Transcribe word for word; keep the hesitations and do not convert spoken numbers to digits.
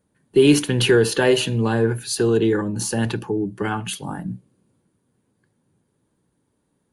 The East Ventura Station layover facility are on the Santa Paula branch line.